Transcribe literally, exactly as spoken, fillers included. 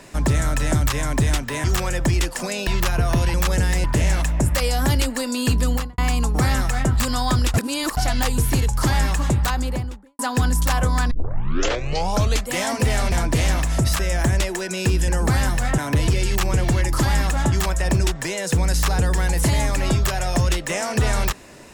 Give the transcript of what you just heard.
Down, down, down, down, down. You wanna be the queen, you gotta hold it when I ain't down. Stay a honey with me even when I ain't around. You know I'm the comedian, I know you see the crown. Buy me that new bitch, I wanna slide around. Hold it down, down, down, down. Stay a honey with me even around. Now, yeah, you wanna wear the crown. You want that new Benz, wanna slide around the town, and you gotta hold it down, down.